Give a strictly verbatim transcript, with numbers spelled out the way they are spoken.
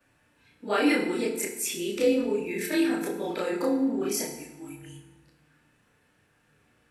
委員會亦藉此機會與飛行服務隊工會成員會面。